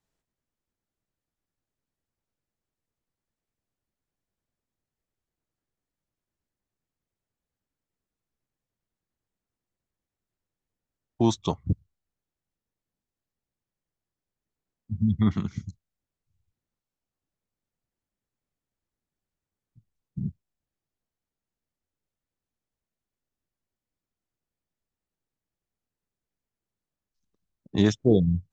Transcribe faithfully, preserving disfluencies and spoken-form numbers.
Justo. Y este,